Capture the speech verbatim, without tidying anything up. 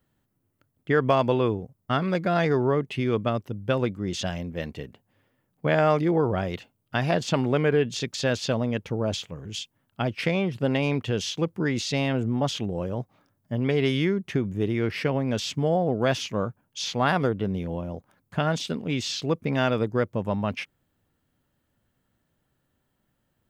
Dear Babalu, I'm the guy who wrote to you about the belly grease I invented. Well, you were right. I had some limited success selling it to wrestlers. I changed the name to Slippery Sam's Muscle Oil and made a YouTube video showing a small wrestler slathered in the oil, constantly slipping out of the grip of a much